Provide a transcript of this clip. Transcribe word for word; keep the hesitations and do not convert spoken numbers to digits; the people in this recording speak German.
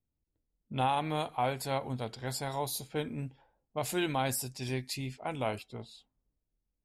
Name, Alter und Adresse herauszufinden, war für den Meisterdetektiv ein Leichtes.